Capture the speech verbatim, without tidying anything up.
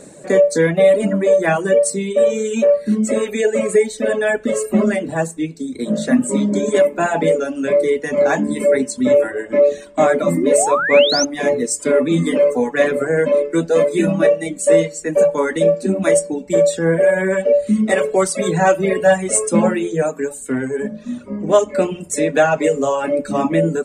Pictured in reality, civilization are peaceful and has beauty. Ancient city of Babylon located at Euphrates River, heart of Mesopotamia, history and forever, root of human existence according to my school teacher. And of course we have here the historiographer. Welcome to Babylon, come and look.